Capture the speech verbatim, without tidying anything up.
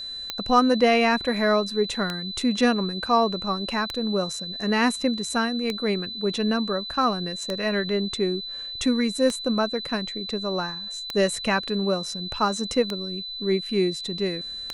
Upon the day after Harold's return, two gentlemen called upon Captain Wilson and asked him to sign the agreement which a number of colonists had entered into to resist the mother country to the last. This Captain Wilson positively refused to do.